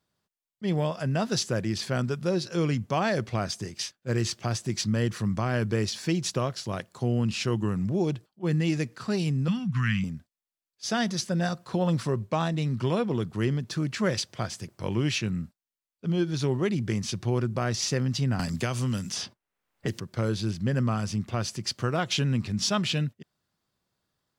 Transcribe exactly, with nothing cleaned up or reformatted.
Meanwhile, another study has found that those early bioplastics, that is, plastics made from bio-based feedstocks like corn, sugar and wood, were neither clean nor green. Scientists are now calling for a binding global agreement to address plastic pollution. The move has already been supported by seventy-nine governments. It proposes minimising plastics production and consumption